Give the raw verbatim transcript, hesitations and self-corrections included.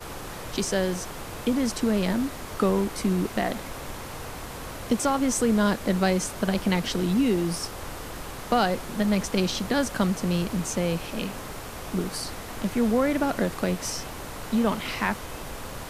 She says, "It is two a.m. Go to bed." It's obviously not advice that I can actually use, but the next day she does come to me and say, "Hey, Luce, if you're worried about earthquakes, you don't have